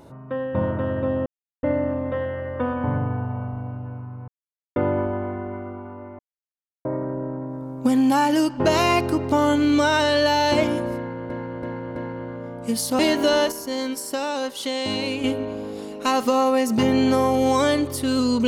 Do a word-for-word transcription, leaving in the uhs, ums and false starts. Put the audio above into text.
When I look back upon my life, it's with a sense of shame. I've always been the one to blame.